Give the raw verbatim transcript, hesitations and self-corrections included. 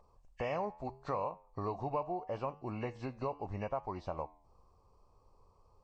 তেওঁৰ পুত্ৰ ৰঘু বাবু এজন উল্লেখযোগ্য অভিনেতা পৰিচালক।